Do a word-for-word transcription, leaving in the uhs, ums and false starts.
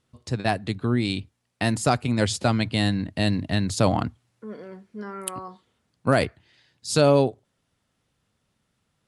to that degree and sucking their stomach in and, and so on. Mm-mm, not at all. Right. So